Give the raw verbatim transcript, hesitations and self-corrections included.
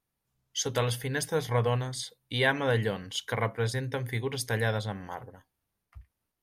Sota les finestres rodones hi ha medallons que representen figures tallades en marbre.